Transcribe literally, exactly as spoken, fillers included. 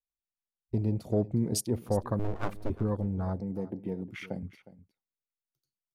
In den Tropen ist ihr Vorkommen auf die höheren Lagen der Gebirge beschränkt.